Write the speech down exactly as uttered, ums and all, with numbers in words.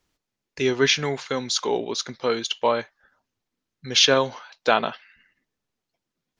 The original film score was composed by Michael Danna.